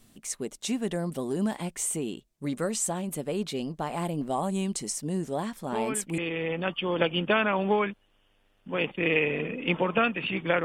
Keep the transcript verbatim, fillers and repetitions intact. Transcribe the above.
with Juvederm Voluma X C. Reverse signs of aging by adding volume to smooth laugh lines. Gol, eh, Nacho La Quintana, un gol pues, eh, importante, sí, claro.